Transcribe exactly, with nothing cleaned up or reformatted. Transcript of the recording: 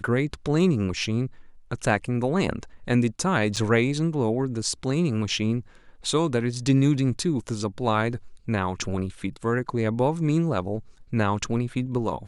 great planing machine attacking the land, and the tides raise and lower this planing machine so that its denuding tooth is applied, now twenty feet vertically above mean level, now twenty feet below.